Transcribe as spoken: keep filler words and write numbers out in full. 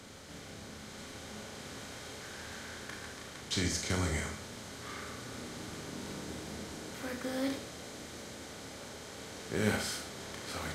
She's killing him. For good? Yes.